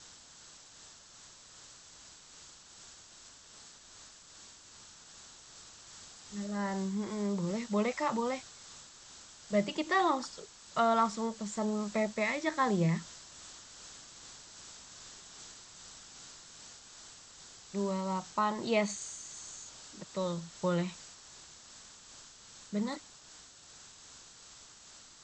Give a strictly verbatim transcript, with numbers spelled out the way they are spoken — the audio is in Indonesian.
Jalan, mhm, boleh boleh Kak, boleh. Berarti kita langsung eh, langsung pesan P P aja kali ya. Dua puluh delapan, yes. Betul, boleh. Bener?